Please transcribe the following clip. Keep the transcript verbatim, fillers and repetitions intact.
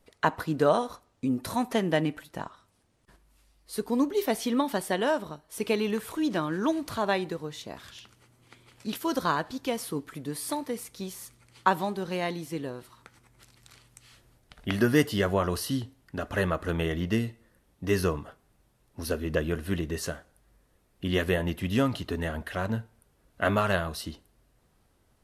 à prix d'or une trentaine d'années plus tard. Ce qu'on oublie facilement face à l'œuvre, c'est qu'elle est le fruit d'un long travail de recherche. Il faudra à Picasso plus de cent esquisses avant de réaliser l'œuvre. Il devait y avoir aussi, d'après ma première idée, des hommes. Vous avez d'ailleurs vu les dessins. Il y avait un étudiant qui tenait un crâne, un marin aussi.